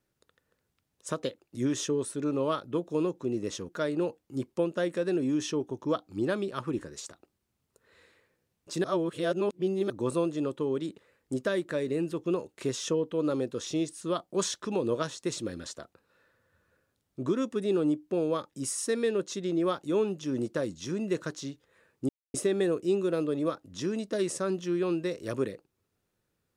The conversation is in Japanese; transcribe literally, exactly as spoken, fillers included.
さて、優勝するのはどこの国でしょうか。回の日本大会での優勝国は南アフリカでした。ちなお部屋のみんなご存知の通り、に大会連続の決勝トーナメント進出は惜しくも逃してしまいました。グループ ディー の日本はいち戦目のチリにはよんじゅうにたいじゅうにで勝ち、に戦目のイングランドにはじゅうにたいさんじゅうよんで敗れ、